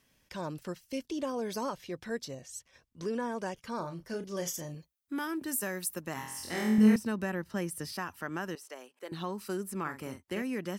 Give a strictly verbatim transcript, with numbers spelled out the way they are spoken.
com for fifty dollars off your purchase. Blue Nile dot com, code LISTEN. Mom deserves the best, and there's no better place to shop for Mother's Day than Whole Foods Market. They're your destination.